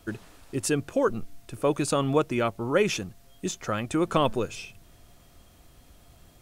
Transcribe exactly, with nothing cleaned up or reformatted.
it's important to focus on what the operation is trying to accomplish.